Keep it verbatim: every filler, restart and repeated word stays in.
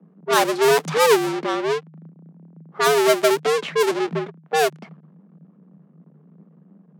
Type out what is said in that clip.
Why did you not tell me, Daddy? How have they been treated in the boat?